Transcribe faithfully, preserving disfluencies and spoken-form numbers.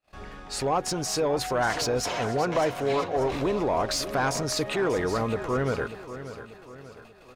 Slots and sills for access, and one by four or wind locks fastened securely around the perimeter.